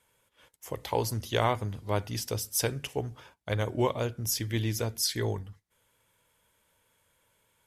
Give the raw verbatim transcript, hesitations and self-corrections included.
Vor tausend Jahren war dies das Zentrum einer uralten Zivilisation.